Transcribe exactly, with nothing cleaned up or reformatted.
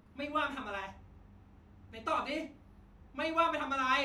ไม่ว่างทำอะไรไหนตอบดิไม่ว่างไปทำอะไร